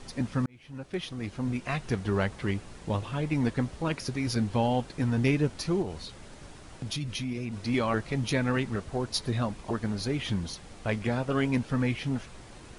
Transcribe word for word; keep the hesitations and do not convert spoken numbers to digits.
information efficiently from the Active Directory, while hiding the complexities involved in the native tools. G G A D R can generate reports to help organizations by gathering information